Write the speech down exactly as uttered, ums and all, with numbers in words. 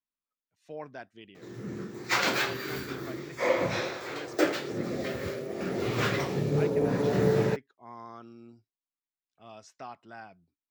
for that video. I can actually click on uh, Start Lab.